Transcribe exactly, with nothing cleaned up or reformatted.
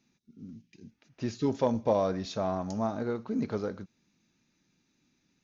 Ti stufa un po', diciamo, ma eh, quindi cosa...